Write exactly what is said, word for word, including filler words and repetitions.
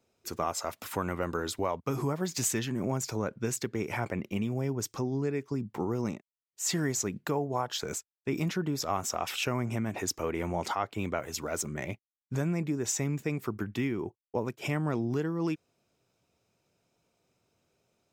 with Ossoff before November as well. But whoever's decision it was to let this debate happen anyway was politically brilliant. Seriously, go watch this. They introduce Ossoff, showing him at his podium while talking about his resume. Then they do the same thing for Perdue, while the camera literally